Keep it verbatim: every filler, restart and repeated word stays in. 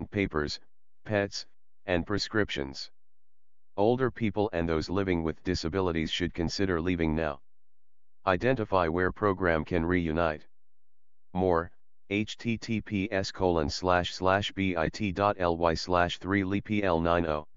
papers, pets, and prescriptions. Older people and those living with disabilities should consider leaving now. Identify where program can reunite. More, H T T P S colon slash slash bit.ly slash three L P L ninety.